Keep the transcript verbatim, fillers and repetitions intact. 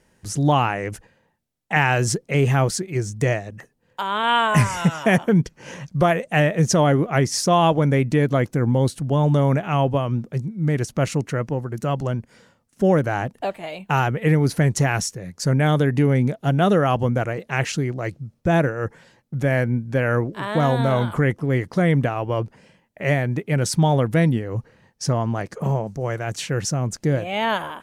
live as A House is Dead. Ah. and but and so I I saw when they did like their most well-known album. I made a special trip over to Dublin for that. Okay. Um, and it was fantastic. So now they're doing another album that I actually like better than their ah. well-known, critically acclaimed album, and in a smaller venue. So I'm like, oh boy, that sure sounds good. Yeah.